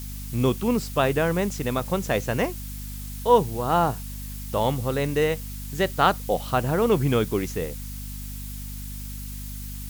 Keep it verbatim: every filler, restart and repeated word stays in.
নতুন স্পাইডাৰমেন চিনেমাখন চাইছানে? অহ ৱাহ, টম হলেণ্ডে যে তাত অসাধাৰণ অভিনয় কৰিছে।